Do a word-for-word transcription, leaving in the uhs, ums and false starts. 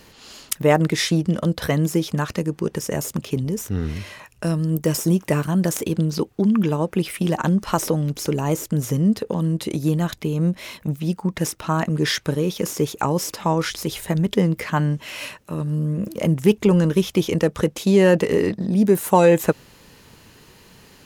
werden geschieden und trennen sich nach der Geburt des ersten Kindes. Mhm. Das liegt daran, dass eben so unglaublich viele Anpassungen zu leisten sind und je nachdem, wie gut das Paar im Gespräch ist, sich austauscht, sich vermitteln kann, Entwicklungen richtig interpretiert, liebevoll ver